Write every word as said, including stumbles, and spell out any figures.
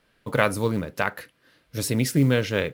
Okrát zvolíme tak, že si myslíme, že